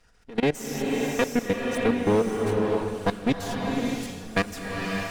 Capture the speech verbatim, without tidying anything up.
It is, it is the word on which